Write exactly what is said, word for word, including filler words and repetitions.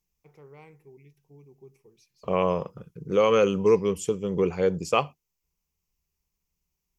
هاكر رانك وليد كود وكود فورسز. اه، اللي هو البروبلم سولفنج والحاجات دي، صح؟